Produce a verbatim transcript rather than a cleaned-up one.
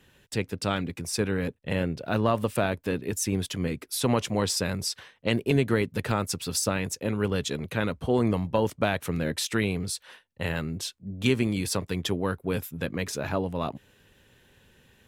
take the time to consider it. And I love the fact that it seems to make so much more sense and integrate the concepts of science and religion, kind of pulling them both back from their extremes and giving you something to work with that makes a hell of a lot.